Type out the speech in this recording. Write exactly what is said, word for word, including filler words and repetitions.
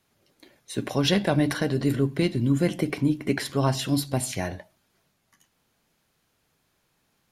Ce projet permettrait de développer de nouvelles techniques d'exploration spatiale.